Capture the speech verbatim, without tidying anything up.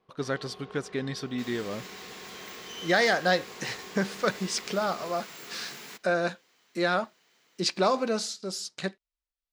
auch gesagt, dass Rückwärtsgehen nicht so die Idee war. Ja, ja, nein, völlig klar, aber äh, ja, ich glaube, dass, dass Cat